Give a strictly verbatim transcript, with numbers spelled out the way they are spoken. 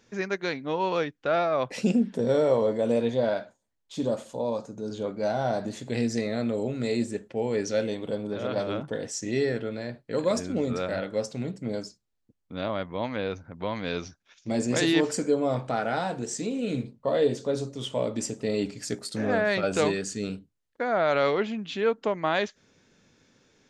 ainda ganhou e tal. Então, a galera já tira foto das jogadas e fica resenhando um mês depois, vai lembrando da jogada do Aham, parceiro, né? Eu gosto muito, cara, eu exato. gosto muito mesmo. Não, é bom mesmo, é bom mesmo. Mas aí você Aí, falou que você deu uma parada, assim? Quais, quais outros hobbies você tem aí? O que que você costuma é, então, fazer, assim? cara, hoje em dia eu tô mais